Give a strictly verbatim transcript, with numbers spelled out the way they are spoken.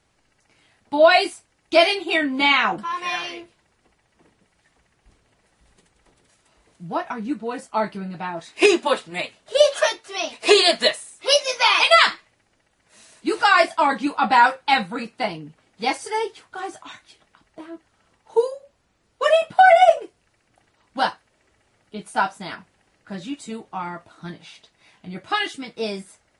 Boys, get in here now. Coming. What are you boys arguing about? He pushed me. He tricked me. He did this. He did that. Enough! You guys argue about everything. Yesterday, you guys argued about who would eat pudding. Well, it stops now, because you two are punished. And your punishment is